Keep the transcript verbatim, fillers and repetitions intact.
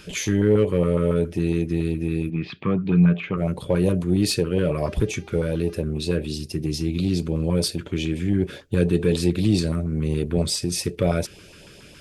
Nature, heu, des des des des spots de nature incroyables, oui, c'est vrai. Alors après, tu peux aller t'amuser à visiter des églises. Bon, moi, celle que j'ai vue, il y a des belles églises, hein, mais bon, c'est c'est pas